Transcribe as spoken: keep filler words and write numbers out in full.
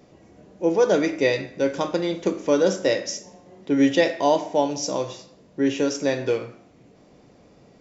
over the weekend the company took further steps to reject all forms of racial slander